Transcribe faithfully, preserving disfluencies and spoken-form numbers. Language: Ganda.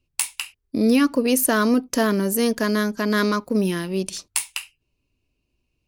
nnya kubisaamu ttaano zenkanankana amakumi abiri.